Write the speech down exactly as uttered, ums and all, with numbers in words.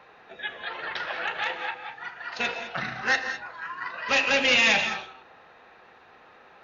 Let, let, let me ask,